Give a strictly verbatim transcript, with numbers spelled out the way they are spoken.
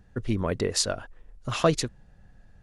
Repeat, my dear sir, the height of